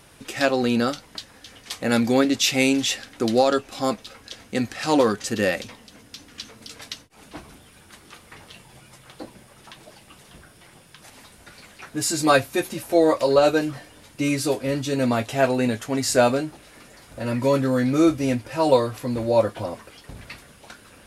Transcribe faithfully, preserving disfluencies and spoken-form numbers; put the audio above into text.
Catalina, and I'm going to change the water pump impeller today. This is my fifty-four eleven diesel engine in my Catalina twenty-seven, and I'm going to remove the impeller from the water pump.